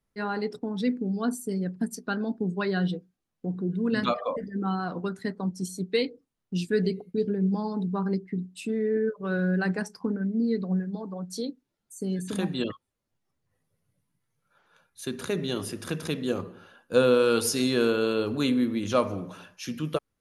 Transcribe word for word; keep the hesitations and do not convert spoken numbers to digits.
Et à l'étranger, pour moi, c'est principalement pour voyager. Donc, d'où D'accord. l'intérêt de ma retraite anticipée. Je veux découvrir le monde, voir les cultures, euh, la gastronomie dans le monde entier. C'est, C'est c'est très mon... bien. C'est très bien. C'est très très bien. Euh, c'est euh, oui oui oui. J'avoue. Je suis tout